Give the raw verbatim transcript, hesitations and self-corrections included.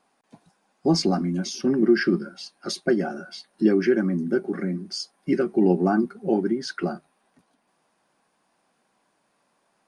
Les làmines són gruixudes, espaiades, lleugerament decurrents i de color blanc o gris clar.